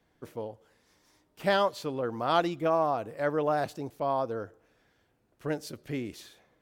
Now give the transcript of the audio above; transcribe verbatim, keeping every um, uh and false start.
Counselor, mighty God, everlasting Father, Prince of Peace.